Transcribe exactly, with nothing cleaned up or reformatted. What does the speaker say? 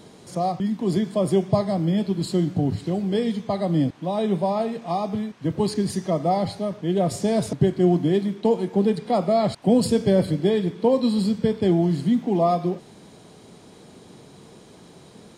inclusive fazer o pagamento do seu imposto. É um meio de pagamento. Lá ele vai, abre, depois que ele se cadastra, ele acessa o I P T U dele, to, quando ele cadastra com o C P F dele, todos os I P T Us vinculados